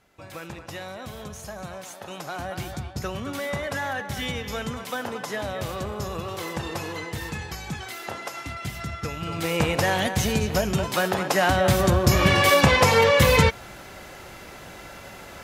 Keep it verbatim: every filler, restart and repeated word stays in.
बन जाऊं सांस तुम्हारी, तुम मेरा जीवन बन जाओ, तुम मेरा जीवन बन जाओ।